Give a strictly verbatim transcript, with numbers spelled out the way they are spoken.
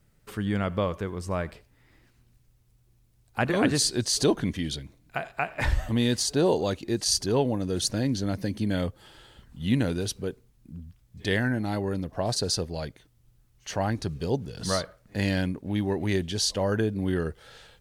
for you and I both. It was like, I, did, oh, I just, it's still confusing. I, I, I mean, it's still like, it's still one of those things. And I think, you know, you know this, but Darren and I were in the process of like trying to build this. Right. And we were, we had just started and we were